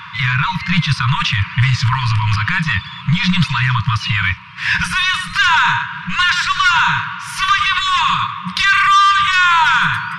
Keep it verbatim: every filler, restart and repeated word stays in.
и орал в три часа ночи, весь в розовом закате, нижним слоям атмосферы. Звезда нашла своего героя!